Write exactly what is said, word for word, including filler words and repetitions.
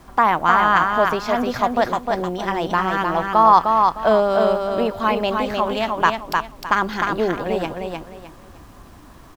แต่ว่า position ที่เขาเปิดรับมันมีอะไรบ้างแล้วก็เอ่อ requirement ที่เขาเรียกแบบตามหาอยู่อะไรอย่าง